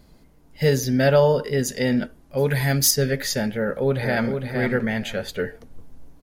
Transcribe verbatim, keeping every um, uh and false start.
His medal is in Oldham Civic Centre, Oldham, Oldham, Greater Manchester.